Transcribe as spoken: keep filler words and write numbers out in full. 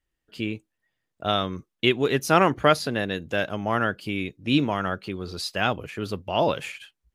monarchy. Um, it it's not unprecedented that a monarchy, the monarchy, was established. It was abolished.